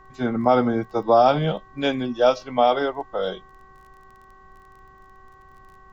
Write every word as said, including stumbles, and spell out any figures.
nel mare Mediterraneo né negli altri mari europei.